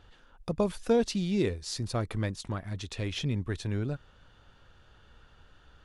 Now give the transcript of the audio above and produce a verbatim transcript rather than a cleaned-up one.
Above thirty years since I commenced my agitation in Britannula.